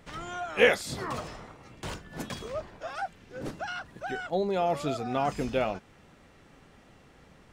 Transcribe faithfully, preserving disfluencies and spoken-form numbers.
Yes! Your only option is to knock him down.